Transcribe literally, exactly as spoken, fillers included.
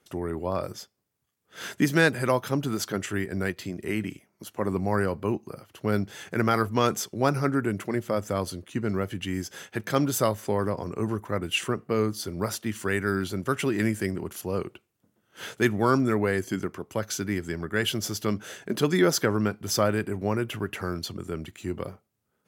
story was. These men had all come to this country in nineteen eighty as part of the Mariel boat lift, when, in a matter of months, one hundred twenty-five thousand Cuban refugees had come to South Florida on overcrowded shrimp boats and rusty freighters and virtually anything that would float. They'd wormed their way through the perplexity of the immigration system until the U S government decided it wanted to return some of them to Cuba.